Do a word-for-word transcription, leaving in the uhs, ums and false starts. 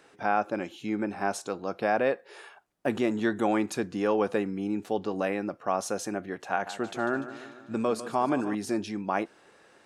path and a human has to look at it, again, you're going to deal with a meaningful delay in the processing of your tax, tax return. return. The most, the most common, common reasons you might